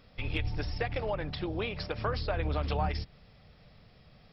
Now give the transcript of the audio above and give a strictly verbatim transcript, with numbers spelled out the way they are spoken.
It's the second one in two weeks. The first sighting was on July sixth.